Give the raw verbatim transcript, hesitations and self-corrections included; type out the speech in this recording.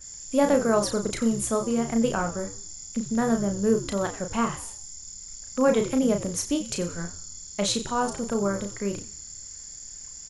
The other girls were between Sylvia and the arbor, and none of them moved to let her pass. Nor did any of them speak to her, as she paused with a word of greeting.